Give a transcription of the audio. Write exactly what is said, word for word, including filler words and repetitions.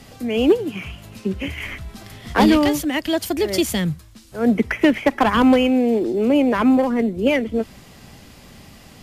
سمعيني الو كنسمعك. لا تفضلي ابتسام. ندكسو في شي قرعه المهم المهم نعمروها مزيان باش